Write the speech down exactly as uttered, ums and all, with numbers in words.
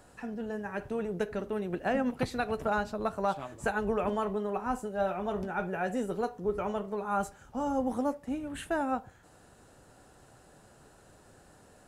الحمد لله نعتولي وذكرتوني بالايه ما بقيتش نغلط فيها ان شاء الله. خلاص ساعه نقول عمر بن العاص عمر بن عبد العزيز غلطت قلت عمر بن العاص اه وغلطت هي وش فيها